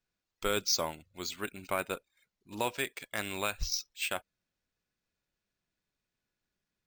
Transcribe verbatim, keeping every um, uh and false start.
Birdsong was written by the Lovick and Les Chappell.